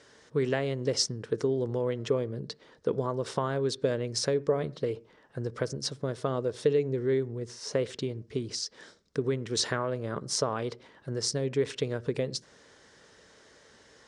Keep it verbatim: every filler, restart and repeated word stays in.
We lay and listened with all the more enjoyment that while the fire was burning so brightly, and the presence of my father filling the room with safety and peace, the wind was howling outside, and the snow drifting up against